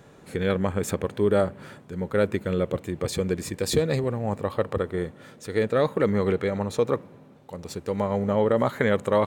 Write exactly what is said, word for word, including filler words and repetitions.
generar más esa apertura democrática en la participación de licitaciones y bueno, vamos a trabajar para que se genere trabajo, lo mismo que le pedimos nosotros cuando se toma una obra más, generar trabajo